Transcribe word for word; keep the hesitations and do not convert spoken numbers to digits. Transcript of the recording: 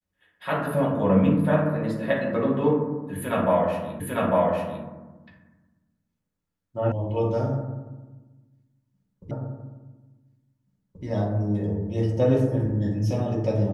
حد فاهم كوره، مين فعلا كان يستحق البالون دور في ألفين وأربعة وعشرين؟ مع الموضوع ده يعني بيختلف من من سنة للتانية.